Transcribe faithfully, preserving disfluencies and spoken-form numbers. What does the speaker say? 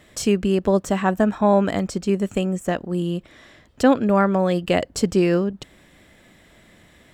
to be able to have them home and to do the things that we don't normally get to do.